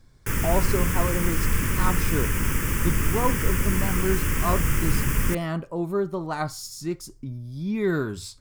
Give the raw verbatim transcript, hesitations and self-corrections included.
Also, how it has captured the growth of the members of this band over the last six years.